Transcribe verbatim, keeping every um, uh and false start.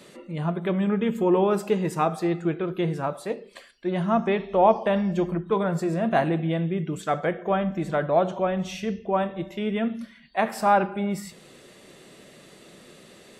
यहाँ पे community followers के हिसाब से, ट्विटर के हिसाब से, तो यहाँ पे टॉप टेन जो क्रिप्टो करेंसीज हैं, पहले बी एन बी, दूसरा बिटकॉइन, तीसरा doge coin, ship coin, Ethereum, x R P,